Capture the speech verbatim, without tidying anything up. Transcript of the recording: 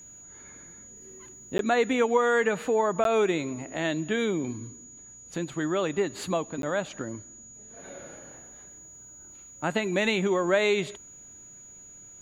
It may be a word of foreboding and doom, since we really did smoke in the restroom. I think many who are raised